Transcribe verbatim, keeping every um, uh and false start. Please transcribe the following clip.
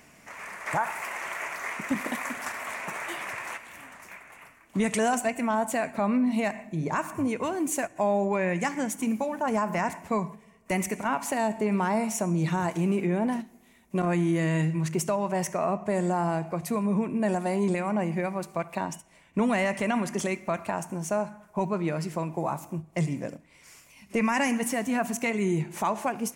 Tak. Vi har glædet os rigtig meget til at komme her i aften i Odense, og jeg hedder Stine Bolter, og jeg er vært på Danske Drabsager. Det er mig, som I har inde i ørerne, når I øh, måske står og vasker op, eller går tur med hunden, eller hvad I laver, når I hører vores podcast. Nogle af jer kender måske slet ikke podcasten, og så håber vi også, I får en god aften alligevel. Det er mig, der inviterer de her forskellige fagfolk i